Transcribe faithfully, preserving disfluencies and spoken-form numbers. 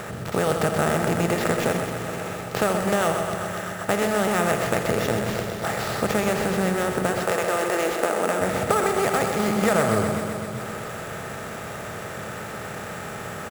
We looked at the M P V description. So, no, I didn't really have expectations, which I guess is maybe not the best way to go into these, but whatever. But I mean, yeah, I, you gotta